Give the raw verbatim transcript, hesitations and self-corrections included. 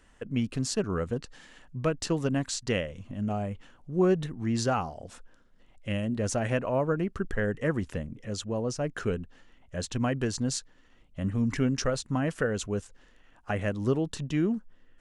let me consider of it, but till the next day, and I would resolve. And as I had already prepared everything as well as I could as to my business, and whom to entrust my affairs with, I had little to do